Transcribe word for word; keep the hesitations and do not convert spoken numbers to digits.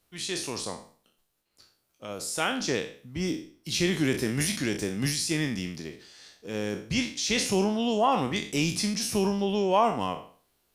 Bir şey sorsam. Ee, sence bir içerik üreten, müzik üreten, müzisyenin diyeyim direkt. Ee, bir şey sorumluluğu var mı? Bir eğitimci sorumluluğu var mı abi?